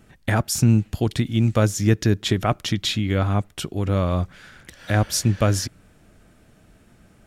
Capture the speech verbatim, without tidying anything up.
Erbsenproteinbasierte Cevapcici gehabt oder Erbsenbasierte